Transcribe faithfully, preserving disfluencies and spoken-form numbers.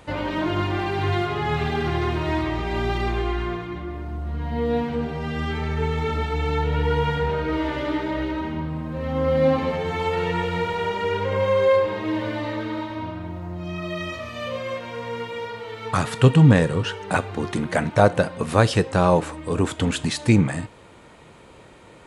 Αυτό το μέρος από την καντάτα Wache auf Ruftungsstime